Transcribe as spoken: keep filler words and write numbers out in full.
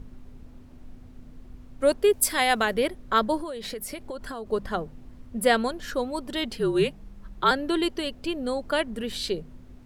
প্রতিচ্ছায়াবাদের আবহ এসেছে কোথাও কোথাও, যেমন সমুদ্রে ঢেউয়ে আন্দোলিত একটি নৌকার দৃশ্যে।